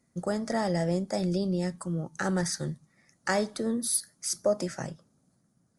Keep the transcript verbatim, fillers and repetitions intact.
Se encuentra a la venta en línea como Amazon, iTunes, Spotify.